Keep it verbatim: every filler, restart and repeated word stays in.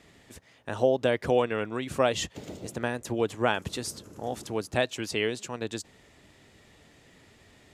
and hold their corner, and Refresh is the man towards ramp, just off towards Tetris here. He's trying to just